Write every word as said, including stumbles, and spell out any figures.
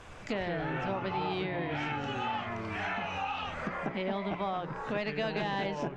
over the years. Hail the Vogue. Way to go, guys.